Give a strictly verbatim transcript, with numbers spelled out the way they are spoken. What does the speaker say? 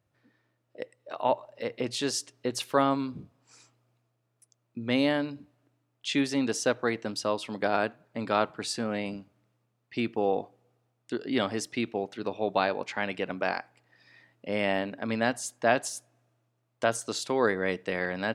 It, it's just, it's from man choosing to separate themselves from God and God pursuing people, through, you know, his people through the whole Bible, trying to get them back. And I mean, that's, that's, that's the story right there. And that,